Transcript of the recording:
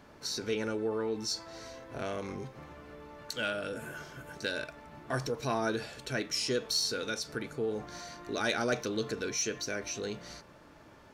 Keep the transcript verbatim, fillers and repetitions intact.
Savannah worlds, um, uh, the arthropod type ships, so that's pretty cool. I, I like the look of those ships, actually.